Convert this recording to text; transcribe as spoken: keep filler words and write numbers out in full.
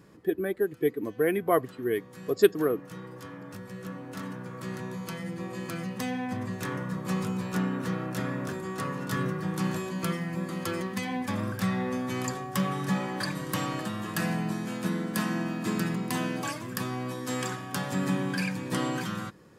Pitmaker to pick up my brand new barbecue rig. Let's hit the road.